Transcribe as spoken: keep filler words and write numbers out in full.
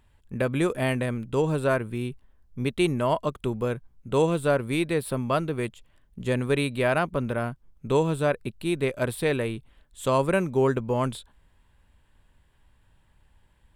W and M ਦੋ ਹਜ਼ਾਰ ਵੀਹ ਮਿਤੀ ਨੌਂ ਅਕਤੂਬਰ ਦੋ ਹਜ਼ਾਰ ਵੀਹ ਦੇ ਸੰਬੰਧ ਵਿੱਚ ਜਨਵਰੀ ਗਿਆਰਾਂ ਪੰਦਰਾਂ ਦੋ ਹਜ਼ਾਰ ਇੱਕੀ ਦੇ ਅਰਸੇ ਲਈ ਸੋਵਰਨ ਗੋਲਡ ਬਾਂਡਜ਼